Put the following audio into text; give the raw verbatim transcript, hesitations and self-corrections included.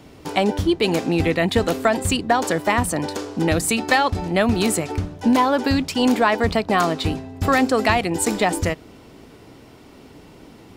and keeping it muted until the front seat belts are fastened. No seat belt, no music. Malibu Teen Driver Technology. Parental guidance suggested.